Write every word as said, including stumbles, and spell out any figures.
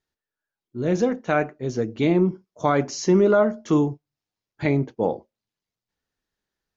Laser tag is a game quite similar to paintball.